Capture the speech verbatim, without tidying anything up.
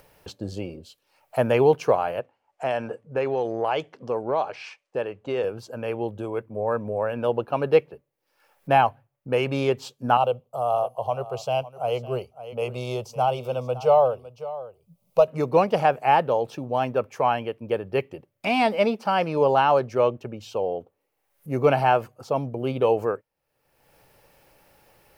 this disease, and they will try it, and they will like the rush that it gives, and they will do it more and more, and they'll become addicted. Now, maybe it's not a uh, one hundred percent, I agree. Maybe it's not even a majority. But you're going to have adults who wind up trying it and get addicted. And anytime you allow a drug to be sold, you're going to have some bleed over.